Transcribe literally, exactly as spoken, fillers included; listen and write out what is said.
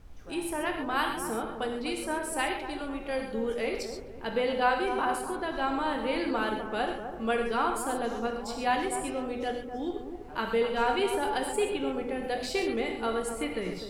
ई सड़क मार्गसँ पणजीसँ साठि किलोमीटर दूर अछि आ बेलगावी वास्को दा गामा रेल मार्ग पर मडगांवसँ लगभग छियालिस किलोमीटर पूब आ बेलगावीसँ अस्सी किलोमीटर दक्षिणमे अवस्थित अछि।